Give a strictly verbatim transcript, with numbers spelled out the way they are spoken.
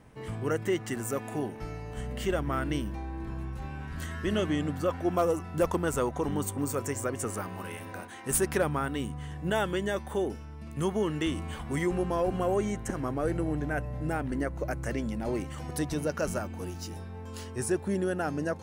uratekereza ko Kiramani bino bintu byakomeza gukora umunsi ku munsi batekereza bitazamurenga? Ese Kiramani namenya ko nubundi uyu mumama wo yita mama we nubundi namenya ko atari nyina we, utekereza ko azakora iki? Ese Queen we namenya